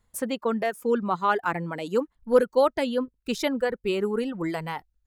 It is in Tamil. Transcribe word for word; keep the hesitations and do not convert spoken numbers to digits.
வசதி கொண்ட ஃபூல் மஹால் அரண்மனையும் ஒரு கோட்டையும் கிஷன்கர் பேரூரில் உள்ளன.